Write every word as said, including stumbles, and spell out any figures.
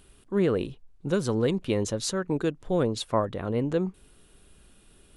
Really, those Olympians have certain good points far down in them.